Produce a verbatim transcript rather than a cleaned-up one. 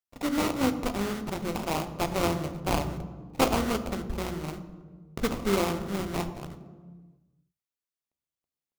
He now had to answer himself the whole himself, her only companion, could feel no nothing.